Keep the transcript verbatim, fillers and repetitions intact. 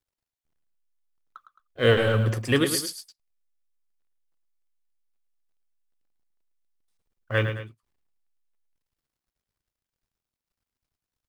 آه، بتتلبس. حلو.